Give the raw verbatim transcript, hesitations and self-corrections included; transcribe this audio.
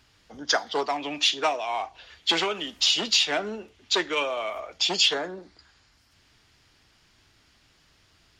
我们讲座当中提到了啊，就是说你提前这个提前